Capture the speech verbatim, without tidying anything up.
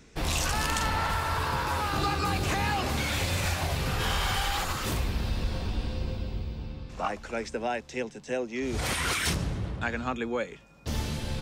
By Christ, have I a tale to tell you. I can hardly wait.